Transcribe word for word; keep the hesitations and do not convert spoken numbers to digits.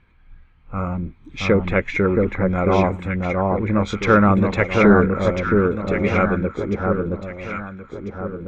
Um, show um, texture, we can turn that off, turn that off. We can also turn on the texture, uh, texture uh, we have in the, we have in the texture.